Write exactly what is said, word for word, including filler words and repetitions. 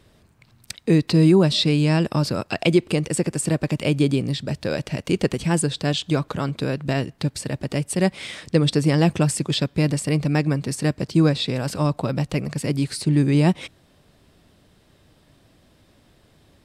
őt jó eséllyel, az a, egyébként ezeket a szerepeket egy egyén is betöltheti, tehát egy házastárs gyakran tölt be több szerepet egyszerre, de most az ilyen legklasszikusabb példa szerint a megmentő szerepet jó eséllyel az alkoholbetegnek az egyik szülője,